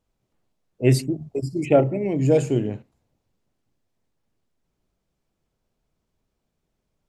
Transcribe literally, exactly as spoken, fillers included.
Eski eski bir şarkı ama güzel söylüyor.